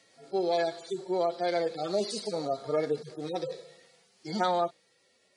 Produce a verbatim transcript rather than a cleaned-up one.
法は約束を与えられたあの子孫が来られる時まで、違反は